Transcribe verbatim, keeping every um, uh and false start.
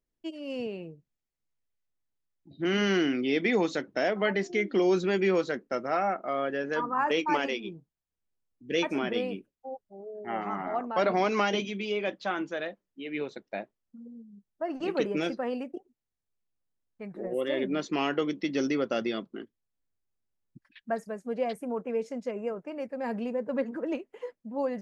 ए, हम्म, ये भी हो सकता है बट इसके क्लोज में भी हो सकता था। अ, जैसे आवाज ब्रेक मारेगी। मारेगी। ब्रेक अच्छा मारेगी। ब्रेक, ओहो हाँ हाँ, हॉर्न पर मारेगी। हॉर्न मारेगी भी एक अच्छा आंसर है, ये भी हो सकता है। हम्म, पर ये ये बड़ी कितना, अच्छी पहेली थी। और यार कितना इंटरेस्टिंग। स्मार्ट हो, कितनी जल्दी बता दिया आपने। बस बस मुझे ऐसी मोटिवेशन चाहिए होती, नहीं तो मैं अगली में तो बिल्कुल ही भूल